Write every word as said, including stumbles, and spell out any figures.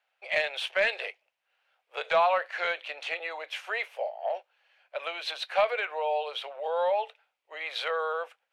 and spending. The dollar could continue its free fall and lose its coveted role as a world reserve